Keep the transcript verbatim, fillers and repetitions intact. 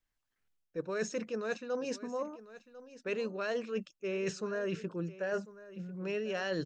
Te puedo decir que no es lo mismo, pero igual requ- es una dificultad media alta.